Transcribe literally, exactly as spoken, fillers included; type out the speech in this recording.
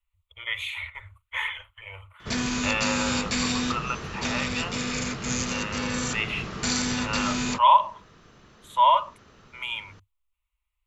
ماشي. يلا. آه، بفكر لك في حاجة. آه، ماشي. آه، راء، صاد، ميم.